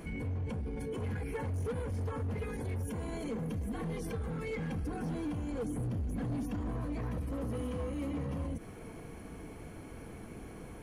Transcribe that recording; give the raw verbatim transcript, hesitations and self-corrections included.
Я хочу, чтоб люди все знали, что я тоже есть, знали, что я тоже есть.